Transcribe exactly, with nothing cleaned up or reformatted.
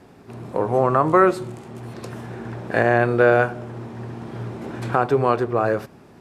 or whole numbers, and uh, how to multiply